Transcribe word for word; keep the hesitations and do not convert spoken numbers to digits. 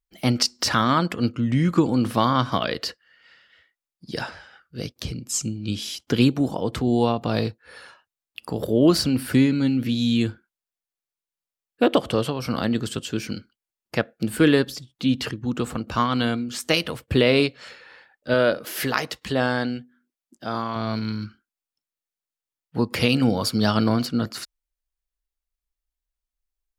enttarnt und Lüge und Wahrheit. Ja, wer kennt's nicht? Drehbuchautor bei großen Filmen wie... Ja doch, da ist aber schon einiges dazwischen. Captain Phillips, die Tribute von Panem, State of Play, äh, Flight Plan, ähm, Volcano aus dem Jahre neunzehnhundertzweiundsiebzig.